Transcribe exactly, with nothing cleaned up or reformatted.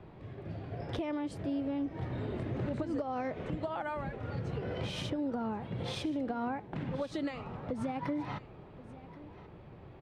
Cameron Steven. Shooting guard. Shooting guard, all right. Shooting guard. Shooting guard. What's your name? Zachary.